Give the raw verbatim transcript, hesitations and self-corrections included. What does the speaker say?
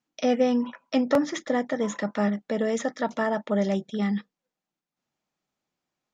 Eden entonces trata de escapar pero es atrapada por el haitiano.